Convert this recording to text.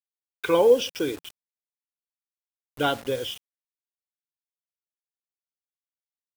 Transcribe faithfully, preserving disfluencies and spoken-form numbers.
close to it, that there's